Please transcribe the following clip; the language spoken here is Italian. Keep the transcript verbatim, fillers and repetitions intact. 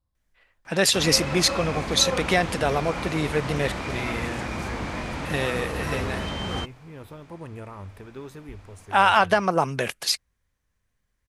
Adesso si esibiscono con queste pianti dalla morte di Freddie Mercury. Eh, eh, eh. Io sono proprio ignorante, devo seguire un po' queste cose. Adam Lambert.